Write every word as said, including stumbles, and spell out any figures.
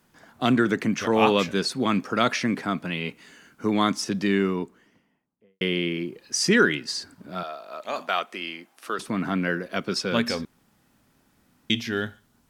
under the control of this one production company who wants to do a series uh, oh. about the first one hundred episodes. Like a major